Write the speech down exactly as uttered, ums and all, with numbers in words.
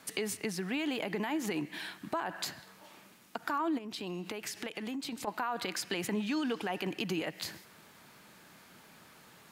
is, is really agonizing. But a cow lynching takes place, lynching for cow takes place, and you look like an idiot.